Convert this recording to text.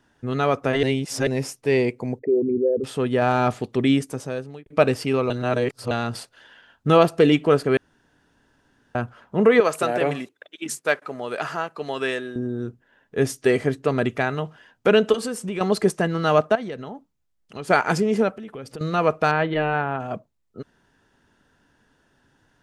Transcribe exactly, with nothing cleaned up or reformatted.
en una batalla en este como que universo ya futurista, ¿sabes? Muy parecido a las nuevas películas que había. Un rollo bastante Claro. militarista, como de, ajá, como del este ejército americano. Pero entonces, digamos que está en una batalla, ¿no? O sea, así inicia la película, está en una batalla